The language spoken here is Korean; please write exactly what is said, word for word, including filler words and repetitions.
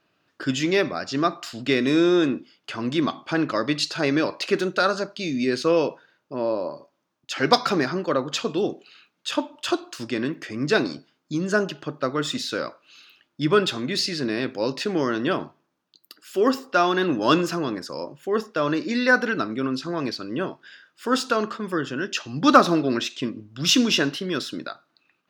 그 중에 마지막 두 개는 경기 막판 garbage time에 어떻게든 따라잡기 위해서 어, 절박함에 한 거라고 쳐도 첫, 첫 두 개는 굉장히 인상 깊었다고 할 수 있어요. 이번 정규 시즌에 볼티모어는요. fourth down and one 상황에서 fourth down에 일 야드를 남겨놓은 상황에서는요. first down conversion을 전부 다 성공을 시킨 무시무시한 팀이었습니다.